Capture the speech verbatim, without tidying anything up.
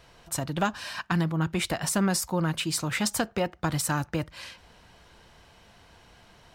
dva a nebo napište es em esku na číslo šest set pět padesát pět.